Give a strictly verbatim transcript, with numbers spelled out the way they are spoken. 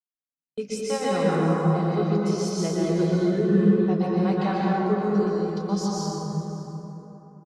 Extérieurement, elle revêtit la librairie bleue nuit avec macarons colorés et transparents.